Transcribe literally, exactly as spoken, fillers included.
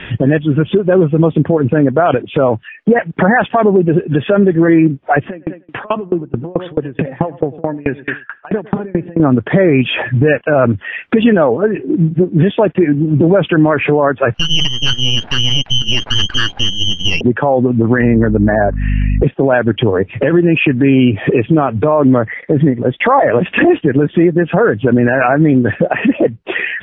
And that was the, that was the most important thing about it. So, yeah, perhaps probably to, to some degree, I think probably with the books, what is helpful for me is I don't put anything on the page that, um, because, you know, just like the, the Western martial arts, I we call it the ring or the mat. It's the laboratory. Everything should be, it's not dogma. It's, let's try it. Let's test it. Let's see if this hurts. I mean, I, I mean, I had